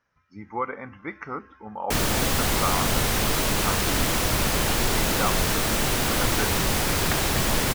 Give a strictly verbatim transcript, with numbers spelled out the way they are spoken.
Sie wurde entwickelt, um auf diesem Plan